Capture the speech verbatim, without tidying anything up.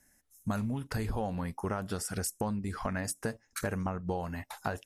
Malmultaj homoj kuraĝas respondi honeste per malbone al